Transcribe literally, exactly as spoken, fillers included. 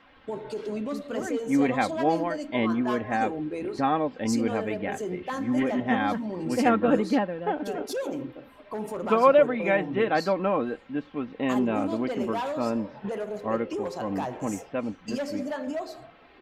Porque tuvimos You presencia would no have solamente Walmart de and you would comandante de have bomberos, McDonald's and you would sino de have a gas station. You representantes de wouldn't have algunos They all go municipios together, that's que right. quieren conformar So su whatever you cuerpo de guys did, I bomberos. don't know. Th- This was in uh, the Algunos Wickenburg delegados Sun de los article respectivos from the alcaldes. twenty-seventh Y this eso es week. grandioso.